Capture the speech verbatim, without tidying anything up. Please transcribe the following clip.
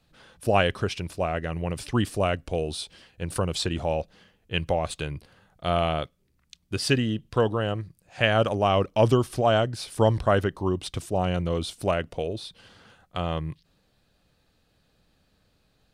fly a Christian flag on one of three flagpoles in front of City Hall in Boston. Uh, the city program had allowed other flags from private groups to fly on those flagpoles. Um,